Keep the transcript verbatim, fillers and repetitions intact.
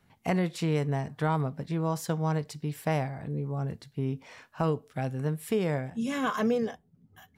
energy in that drama, but you also want it to be fair and you want it to be hope rather than fear. Yeah, I mean,